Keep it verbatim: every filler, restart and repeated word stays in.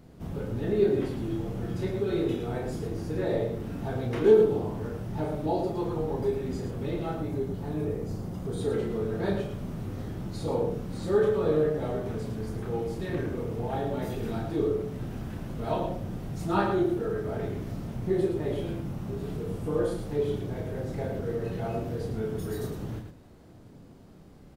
But many of these people, particularly in the United States today, having lived longer, have multiple comorbidities and may not be good candidates for surgical intervention. So surgical aortic valve replacement is the gold standard, but why might you not do it? Well, it's not good for everybody. Here's a patient. This is the first patient who had transcatheter aortic valve replacement at the Brigham.